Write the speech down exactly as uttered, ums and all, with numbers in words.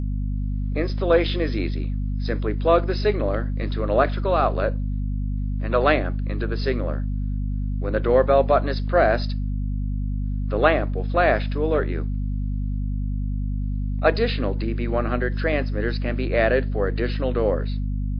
Installation is easy. Simply plug the signaler into an electrical outlet and a lamp into the signaler. When the doorbell button is pressed, the lamp will flash to alert you. Additional D B one hundred transmitters can be added for additional doors.